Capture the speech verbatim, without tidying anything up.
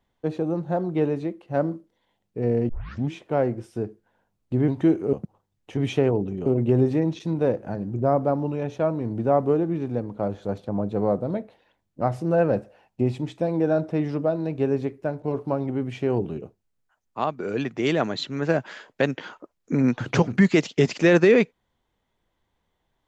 yaşadığın hem gelecek hem e, geçmiş kaygısı gibi çünkü bir şey oluyor. E, Geleceğin içinde hani bir daha ben bunu yaşar mıyım? Bir daha böyle biriyle mi karşılaşacağım acaba demek. Aslında evet. Geçmişten gelen tecrübenle gelecekten korkman gibi bir şey oluyor. Abi öyle değil ama şimdi mesela ben ım, çok büyük etk- etkileri de yok